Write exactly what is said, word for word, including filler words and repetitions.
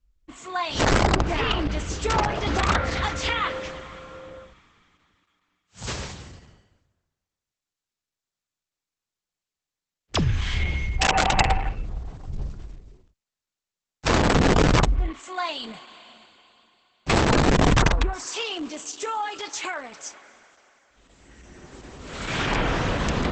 Slain. Team destroyed. Attack. Been slain. Your team destroyed a turret.